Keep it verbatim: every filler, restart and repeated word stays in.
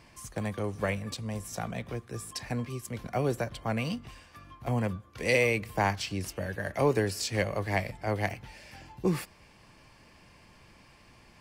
It's gonna go right into my stomach with this ten piece McNugget. Oh, is that twenty? Oh, and a big fat cheeseburger. Oh, there's two. Okay, okay. Oof.